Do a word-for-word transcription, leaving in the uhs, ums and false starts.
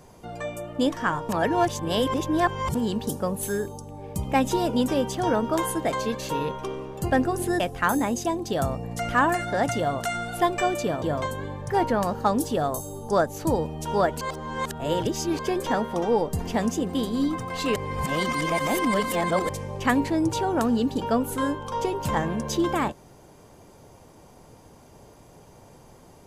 您好，我若是内迪斯尼亚饮品公司，感谢您对秋荣公司的支持。本公司桃南香酒、桃儿和酒、三沟酒、各种红酒、果醋、果汁，哎，是真诚服务，诚信第一，是哎一个人为言的长春秋荣饮品公司真诚期待。